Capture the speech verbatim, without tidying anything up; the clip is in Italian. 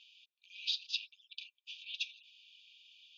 Essersi inoltre un ufficio di